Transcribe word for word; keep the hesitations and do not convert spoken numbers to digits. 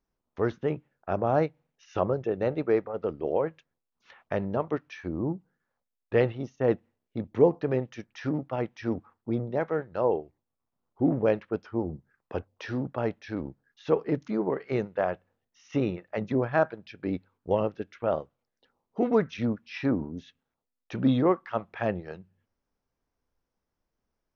First thing, am I summoned in any way by the Lord? And number two, then he said he broke them into two by two. We never know who went with whom, but two by two. So if you were in that scene and you happen to be one of the twelve, who would you choose to be your companion